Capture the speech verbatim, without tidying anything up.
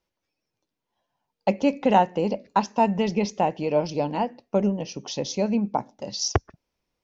Aquest cràter ha estat desgastat i erosionat per una successió d'impactes.